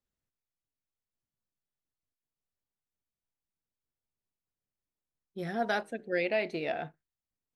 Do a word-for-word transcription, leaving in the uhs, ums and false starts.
Yeah, that's a great idea.